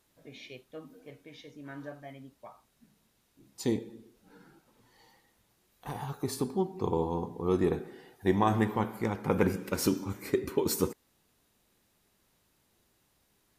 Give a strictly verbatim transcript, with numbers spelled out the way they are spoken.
pescetto, che il pesce si mangia bene di qua. Sì. Eh, a questo punto, voglio dire, rimane qualche altra dritta su qualche posto.